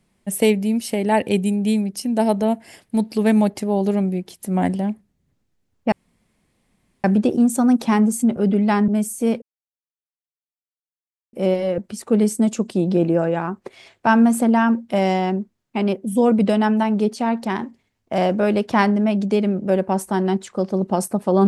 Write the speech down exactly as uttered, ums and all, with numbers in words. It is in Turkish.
sevdiğim şeyler edindiğim için daha da mutlu ve motive olurum büyük ihtimalle. Ya bir de insanın kendisini ödüllenmesi e, psikolojisine çok iyi geliyor ya. Ben mesela e, hani zor bir dönemden geçerken e, böyle kendime giderim böyle pastaneden çikolatalı pasta falan